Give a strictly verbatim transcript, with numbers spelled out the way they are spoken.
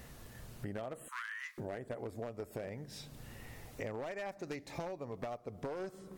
Be not afraid, right? That was one of the things. And right after they told them about the birth